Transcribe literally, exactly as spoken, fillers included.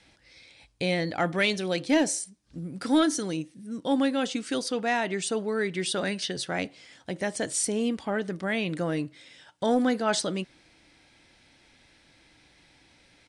And our brains are like, yes, constantly. Oh my gosh, you feel so bad. You're so worried. You're so anxious, right? Like that's that same part of the brain going, oh my gosh, let me.